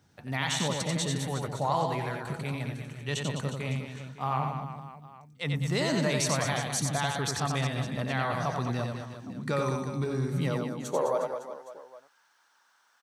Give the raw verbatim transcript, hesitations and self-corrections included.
national attention for the quality of their cooking and traditional cooking. Um, and then they sort of had some backers come in and, and now are helping them go move, you know,